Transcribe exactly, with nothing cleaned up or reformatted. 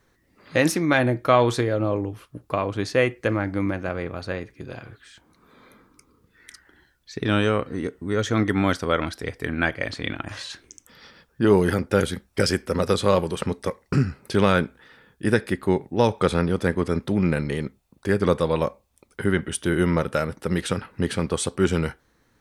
Ensimmäinen kausi on ollut kausi seitsemänkymmentä seitsemänkymmentäyksi. Siinä on jo, jos jonkin muista varmasti ehtinyt näkemään siinä ajassa. Joo, ihan täysin käsittämätön saavutus, mutta sillain itsekin kun Laukkasen jotenkuten tunnen, niin tietyllä tavalla hyvin pystyy ymmärtämään, että miksi on, miksi on tuossa pysynyt